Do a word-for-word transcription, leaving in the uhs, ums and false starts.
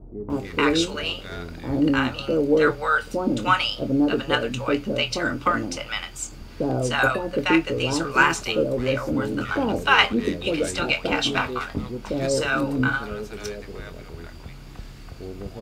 Actually, I mean, they're worth twenty of another toy that they tear apart in ten minutes. So, the fact that these are lasting, they are worth the money. But, you can still get cash back on it. So, um...